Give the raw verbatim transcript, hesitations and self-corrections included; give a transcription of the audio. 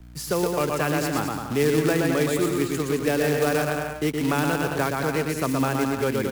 सौ अडचालीसमा नेहरूलाई मैसूर विश्वविद्यालयद्वारा एक मानद डाक्टरेट सम्मानित गरियो।